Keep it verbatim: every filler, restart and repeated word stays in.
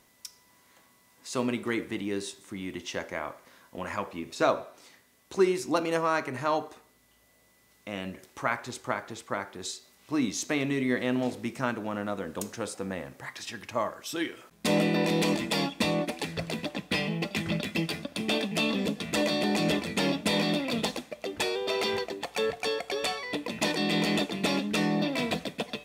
So many great videos for you to check out. I want to help you. So please let me know how I can help, and practice, practice, practice. Please spay and neuter your animals, be kind to one another, and don't trust the man. Practice your guitar. See ya.